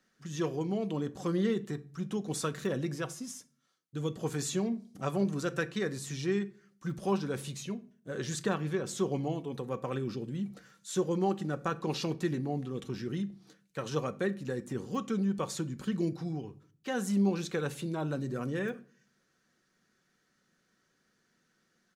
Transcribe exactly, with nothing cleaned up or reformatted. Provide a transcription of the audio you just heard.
plusieurs romans dont les premiers étaient plutôt consacrés à l'exercice de votre profession avant de vous attaquer à des sujets plus proches de la fiction, jusqu'à arriver à ce roman dont on va parler aujourd'hui, ce roman qui n'a pas qu'enchanté les membres de notre jury, car je rappelle qu'il a été retenu par ceux du prix Goncourt quasiment jusqu'à la finale l'année dernière.